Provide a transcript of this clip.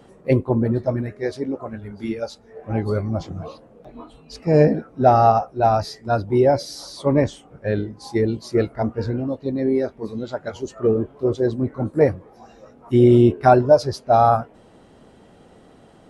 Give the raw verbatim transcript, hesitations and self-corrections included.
en convenio también hay que decirlo, con el Invías, con el gobierno nacional. Es que la, las, las vías son eso, el, si, el, si el campesino no tiene vías por donde sacar sus productos es muy complejo, y Caldas está